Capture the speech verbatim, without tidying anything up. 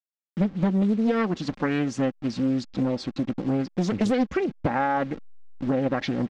the, the media, which is a phrase that is used in all sorts of different ways, is, is a pretty bad way of actually